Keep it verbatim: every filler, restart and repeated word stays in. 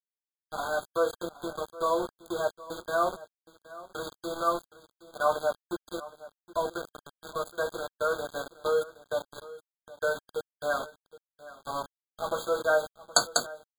I have first female souls. We have females, three females, and only have two females open for the female, second, and third, and then third, and then third, and third, and third, down. Um, I'm gonna show you guys. I'm gonna show you guys.